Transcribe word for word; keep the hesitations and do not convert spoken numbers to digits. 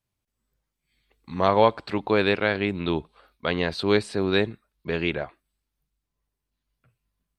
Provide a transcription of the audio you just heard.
Magoak truko ederra egin du, baina zu ez zeuden begira.